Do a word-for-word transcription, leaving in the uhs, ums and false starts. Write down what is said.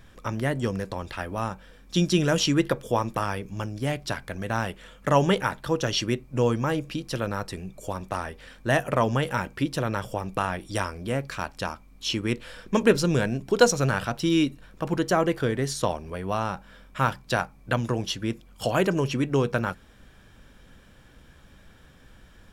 อำญาติโยมในตอนท้ายว่าจริงๆแล้วชีวิตกับความตายมันแยกจากกันไม่ได้เราไม่อาจเข้าใจชีวิตโดยไม่พิจารณาถึงความตายและเราไม่อาจพิจารณาความตายอย่างแยกขาดจากชีวิตมันเปรียบเสมือนพุทธศาสนาครับที่พระพุทธเจ้าได้เคยได้สอนไว้ว่าหากจะดำรงชีวิตขอให้ดำรงชีวิตโดยตระหนัก